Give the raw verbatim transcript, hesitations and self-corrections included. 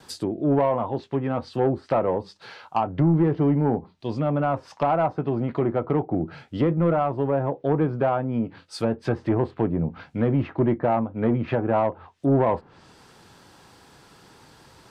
Uval na Hospodina svou starost a důvěřuj mu. To znamená, skládá se to z několika kroků. Jednorázového odezdání své cesty Hospodinu. Nevíš kudy kam, nevíš jak dál, uval.